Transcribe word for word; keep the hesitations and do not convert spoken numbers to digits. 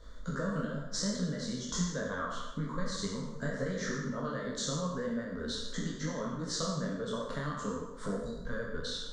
The governor sent a message to the House requesting that they should nominate some of their members to be joined with some members of council for the purpose.